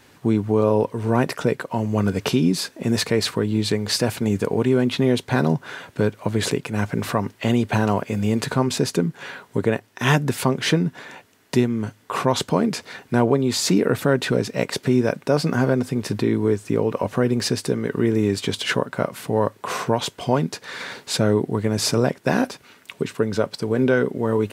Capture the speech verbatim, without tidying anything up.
we will right click on one of the keys. In this case, we're using Stephanie, the audio engineer's panel, but obviously it can happen from any panel in the intercom system. We're going to add the function dim crosspoint. Now, when you see it referred to as X P, that doesn't have anything to do with the old operating system. It really is just a shortcut for crosspoint. So we're going to select that, which brings up the window where we